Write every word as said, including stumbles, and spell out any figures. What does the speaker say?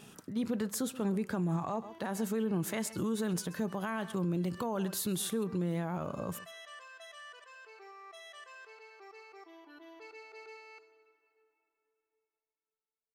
lige på det tidspunkt, vi kommer herop, der er selvfølgelig nogle faste udsendelser, der kører på radioen, men det går lidt sådan sløvt med at...